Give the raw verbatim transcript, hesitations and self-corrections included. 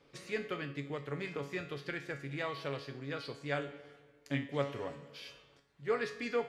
ciento veinticuatro mil doscientos trece afiliados a la Seguridad Social en cuatro años. Yo les pido